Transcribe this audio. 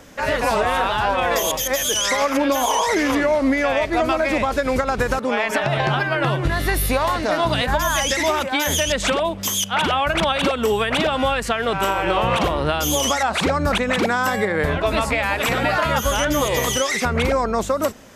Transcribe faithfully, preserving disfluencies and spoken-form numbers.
Todo el mundo, ¡ay, Dios mío! Papi, ¿cómo le chupaste nunca la teta a tu novia? Una sesión. Es como que estemos aquí en Teleshow. Ahora no hay Lolú, ven y vamos a besarnos todos. No, comparación no tiene nada que ver. Como que alguien le está nosotros, amigos, nosotros...